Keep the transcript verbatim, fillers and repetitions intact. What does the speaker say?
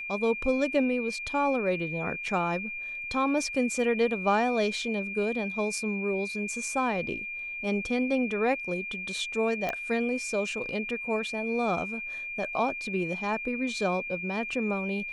Although polygamy was tolerated in our tribe, Thomas considered it a violation of good and wholesome rules in society, intending directly to destroy that friendly social intercourse and love that ought to be the happy result of matrimony